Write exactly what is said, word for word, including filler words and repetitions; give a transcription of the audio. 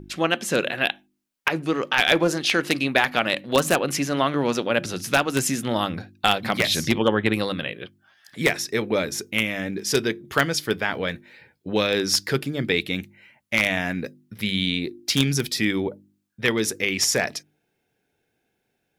one episode, and I, I, literally, I wasn't sure thinking back on it. Was that one season long or was it one episode? So that was a season long uh, competition. Yes. People were getting eliminated. Yes, it was. And so the premise for that one was cooking and baking, and the teams of two, there was a set